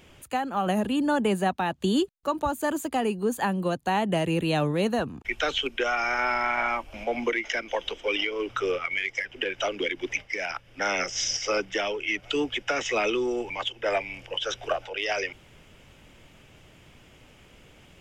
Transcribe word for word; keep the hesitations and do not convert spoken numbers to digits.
oleh Rino Dezapati, komposer sekaligus anggota dari Riau Rhythm. Kita sudah memberikan portofolio ke Amerika itu dari tahun dua ribu tiga. Nah, sejauh itu kita selalu masuk dalam proses kuratorial.